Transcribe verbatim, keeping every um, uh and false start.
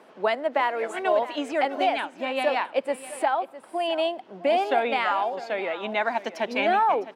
when the battery's full. No, it's easier to clean out. Yeah, yeah, so yeah. It's a self-cleaning bin we'll show you now. That. We'll show you that. You never have to touch anything. No.